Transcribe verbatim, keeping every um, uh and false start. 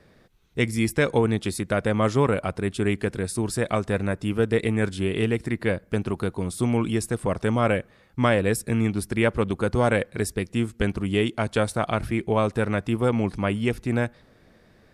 Există o necesitate majoră a trecerii către surse alternative de energie electrică, pentru că consumul este foarte mare, mai ales în industria producătoare, respectiv pentru ei aceasta ar fi o alternativă mult mai ieftină